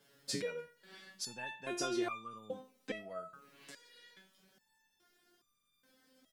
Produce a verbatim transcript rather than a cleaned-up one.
together. So that, that tells you how little they were.